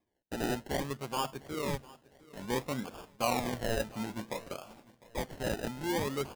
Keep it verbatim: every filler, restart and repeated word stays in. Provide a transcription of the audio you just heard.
and is employment provocateur, and welcome to Starhead Movie Podcast. Starhead, and you are listening